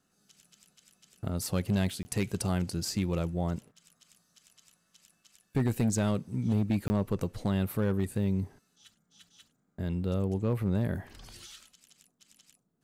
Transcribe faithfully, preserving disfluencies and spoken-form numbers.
uh, so I can actually take the time to see what I want. Figure things out, maybe come up with a plan for everything, and uh, we'll go from there.